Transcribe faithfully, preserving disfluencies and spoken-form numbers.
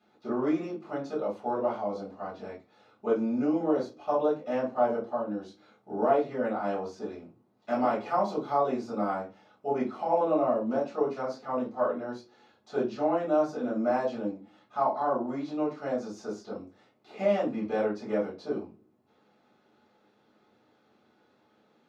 three D printed affordable housing project with numerous public and private partners right here in Iowa City. And my council colleagues and I will be calling on our Metro Just County partners to join us in imagining how our regional transit system can be better together too.